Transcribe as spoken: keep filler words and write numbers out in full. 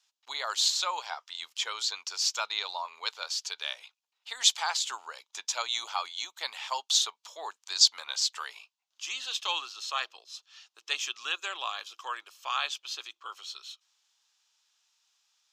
We are so happy you've chosen to study along with us today. Here's Pastor Rick to tell you how you can help support this ministry. Jesus told his disciples that they should live their lives according to five specific purposes.